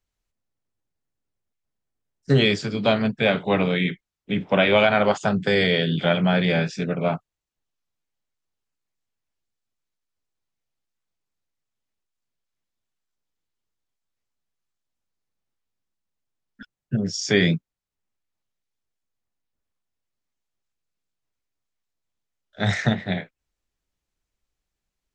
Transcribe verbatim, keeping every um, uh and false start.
Sí, estoy totalmente de acuerdo y, y por ahí va a ganar bastante el Real Madrid, a decir verdad. Sí,